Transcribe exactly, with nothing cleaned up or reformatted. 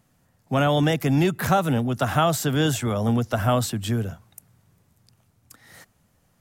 when I will make a new covenant with the house of Israel and with the house of Judah.